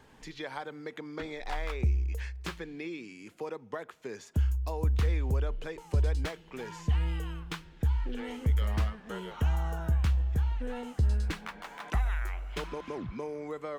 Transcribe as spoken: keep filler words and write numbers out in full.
Teach you how to make a million, ayy. Tiffany for the breakfast. O J with a plate for the necklace. Make a heartbreaker. No, no, no, Moon River.